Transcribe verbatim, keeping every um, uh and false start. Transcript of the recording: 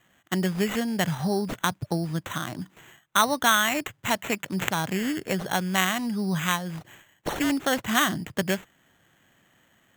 and the vision that holds up over time. Our guide, Patrick Msari, is a man who has seen firsthand the difference